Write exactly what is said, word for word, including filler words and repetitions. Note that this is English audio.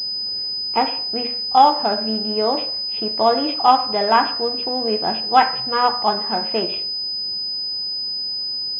As with all her videos, she polished off the last spoonful with a wide smile on her face.